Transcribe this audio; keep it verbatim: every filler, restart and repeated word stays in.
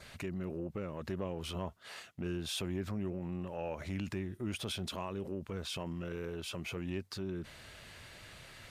gennem Europa, og det var jo så med Sovjetunionen og hele det øst- og centrale Europa, som, øh, som Sovjet øh,